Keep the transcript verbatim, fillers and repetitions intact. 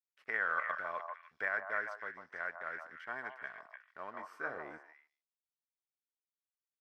care about bad guys fighting bad guys in Chinatown. Now, let me say,